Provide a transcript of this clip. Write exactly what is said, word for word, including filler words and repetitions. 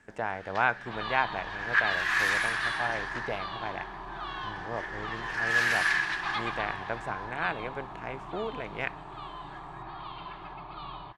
เข้าใจแต่ว่าคือมันยากแหละเข้าใจแหละเธอก็ต้องค่อยๆชี้แจงเข้าไปแหละว่าแบบเออเมืองไทยมันแบบมีแต่อาหารตามสั่งนะอะไรเงี้ยเป็นไทยฟู้ดอะไรเงี้ย